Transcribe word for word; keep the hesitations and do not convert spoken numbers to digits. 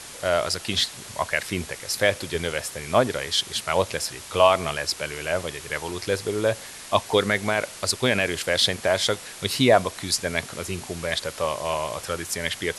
az a kis, akár fintech, ezt fel tudja növeszteni nagyra, és, és már ott lesz, hogy egy Klarna lesz belőle, vagy egy Revolut lesz belőle, akkor meg már azok olyan erős versenytársak, hogy hiába küzdenek az inkumbens, tehát a, a, a tradicionális piac